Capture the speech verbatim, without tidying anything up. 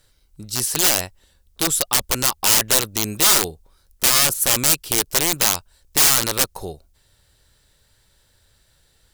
जिसलै तुस अपना आर्डर दिंदे ओ तां समें खेतरें दा ध्यान रक्खो।